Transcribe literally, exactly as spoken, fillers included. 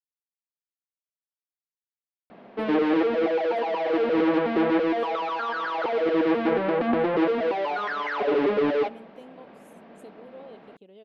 También tengo seguro de que quiero llegar